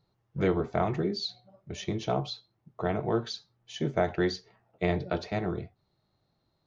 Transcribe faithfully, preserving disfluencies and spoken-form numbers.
There were foundries, machine shops, granite works, shoe factories and a tannery.